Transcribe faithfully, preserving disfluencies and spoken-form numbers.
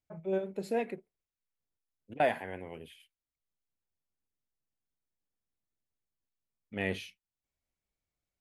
طب انت ساكت. لا يا حبيبي انا بغش. ماشي.